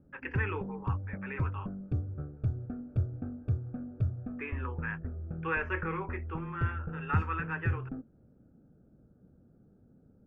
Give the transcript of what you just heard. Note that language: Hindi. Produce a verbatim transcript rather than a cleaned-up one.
कितने लोग हो वहाँ पे पहले ये बताओ? तीन लोग हैं। तो ऐसा करो कि तुम लाल वाला गाजर होता